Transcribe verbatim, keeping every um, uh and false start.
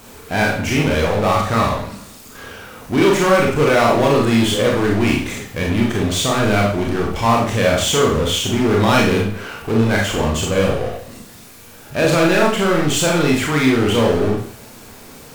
at gmail dot com. We'll try to put out one of these every week, and you can sign up with your podcast service to be reminded when the next one's available. As I now turn seventy-three years old,